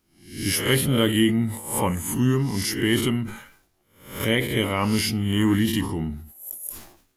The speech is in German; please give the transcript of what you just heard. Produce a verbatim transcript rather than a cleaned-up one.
Sie sprechen dagegen von frühem und spätem präkeramischen Neolithikum.